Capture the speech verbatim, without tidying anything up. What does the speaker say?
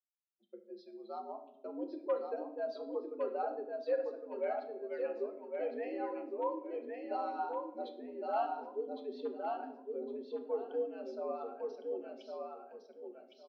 Nós pertencemos à AMOC. Então, muito importante essa oportunidade de ter essa conversa com o governador, que venha ao encontro das comunidades, dos municípios. Foi muito oportuna essa conversa.